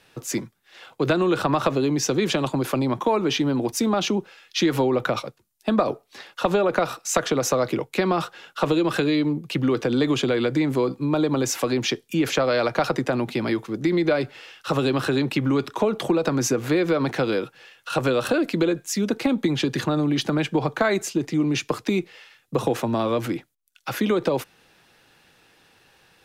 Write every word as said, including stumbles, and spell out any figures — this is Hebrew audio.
רצים. הודענו לכמה חברים מסביב שאנחנו מפנים הכל, ושאם הם רוצים משהו, שיבואו לקחת. הם באו. חבר לקח שק של עשרה קילו קמח, חברים אחרים קיבלו את הלגו של הילדים, ועוד מלא מלא ספרים שאי אפשר היה לקחת איתנו, כי הם היו כבדים מדי. חברים אחרים קיבלו את כל תכולת המזווה והמקרר. חבר אחר קיבל את ציוד הקמפינג שתכננו להשתמש בו הקיץ לטיול משפחתי בחוף המערבי. אפילו את האופ...